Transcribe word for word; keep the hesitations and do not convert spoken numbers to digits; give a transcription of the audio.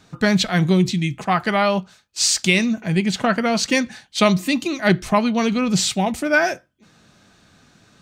bench, I'm going to need crocodile skin. I think it's crocodile skin. So I'm thinking I probably want to go to the swamp for that.